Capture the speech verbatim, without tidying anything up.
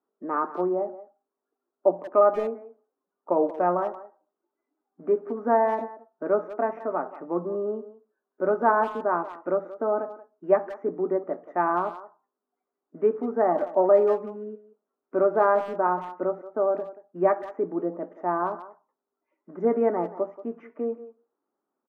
nápoje, obklady, koupele, difuzér, rozprašovač vodní, prozáří váš prostor, jak si budete přát, difuzér olejový, prozáří váš prostor, jak si budete přát, dřevěné kostičky,